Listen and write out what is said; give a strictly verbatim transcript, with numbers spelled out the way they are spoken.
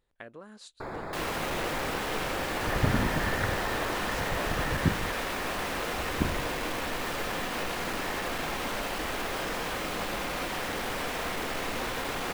At last, the